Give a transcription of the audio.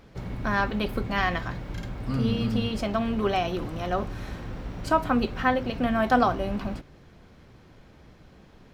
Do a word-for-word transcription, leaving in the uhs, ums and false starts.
อ่าเป็นเด็กฝึกงานนะคะที่ที่ฉันต้องดูแลอยู่เงี้ยแล้วชอบทำผิดพลาดเล็กๆน้อยๆตลอดเลยทั้ง